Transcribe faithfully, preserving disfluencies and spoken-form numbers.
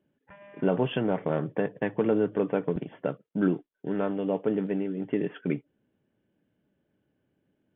La voce narrante è quella del protagonista, Blue, un anno dopo gli avvenimenti descritti.